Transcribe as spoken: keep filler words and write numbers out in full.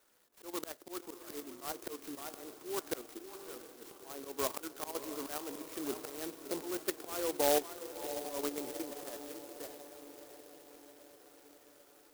Silverback Sports was created by coaches and for coaches. Flying over one hundred colleges around the nation with banned and ballistic cryo balls, throwing and hitting